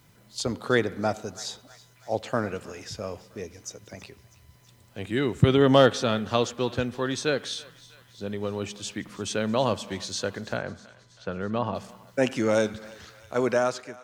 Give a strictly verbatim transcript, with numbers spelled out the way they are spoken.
some creative methods alternatively. So be against it. Thank you. Thank you. Further remarks on House Bill ten forty-six? Does anyone wish to speak before Senator Melhoff speaks a second time? Senator Melhoff. Thank you. I'd, I would ask if